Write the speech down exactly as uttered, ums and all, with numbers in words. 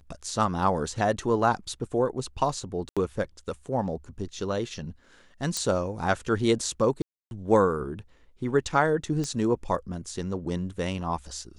but some hours had to elapse before it was possible to effect the formal capitulation, and so, after he had spoken his word, he retired to his new apartments in the Wind Vane offices.